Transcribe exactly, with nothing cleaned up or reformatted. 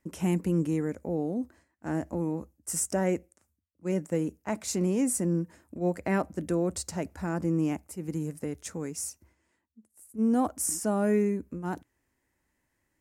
camping gear at all, uh, or to stay where the action is and walk out the door to take part in the activity of their choice. It's not so much